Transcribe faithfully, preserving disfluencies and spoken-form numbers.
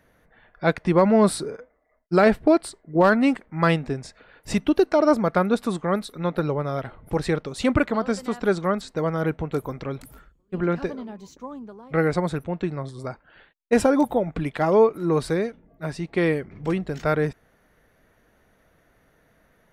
Activamos Life Pods, Warning, Maintenance. Si tú te tardas matando estos grunts, no te lo van a dar. Por cierto, siempre que mates estos tres grunts, te van a dar el punto de control. Simplemente regresamos el punto y nos los da. Es algo complicado, lo sé, así que voy a intentar...